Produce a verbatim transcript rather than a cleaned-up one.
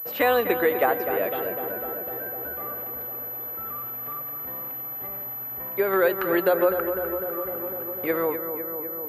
It's channeling The Great Gatsby, actually. You ever read, read that book? You ever...